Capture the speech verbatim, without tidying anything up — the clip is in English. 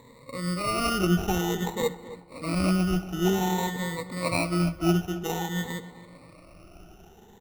And then inside the ship, and it is weird and looking at all these beautiful things.